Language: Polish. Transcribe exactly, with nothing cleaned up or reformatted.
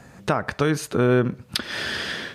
Tak, to jest... Yy...